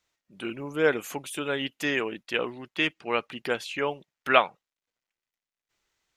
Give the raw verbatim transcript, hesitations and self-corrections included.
De nouvelles fonctionnalités ont été ajoutées pour l'application Plans.